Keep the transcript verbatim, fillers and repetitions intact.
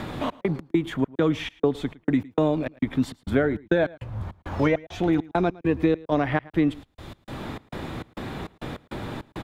Beach window shield security film, as you can see, it's very thick. We actually laminated this on a half inch